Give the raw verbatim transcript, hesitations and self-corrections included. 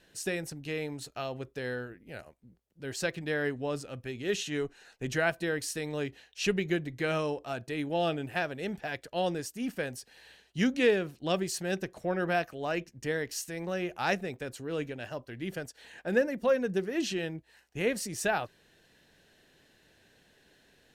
stay in some games uh, with their, you know, their secondary was a big issue. They draft Derek Stingley, should be good to go uh, day one and have an impact on this defense. You give Lovie Smith a cornerback like Derek Stingley, I think that's really going to help their defense. And then they play in a division, the A F C South.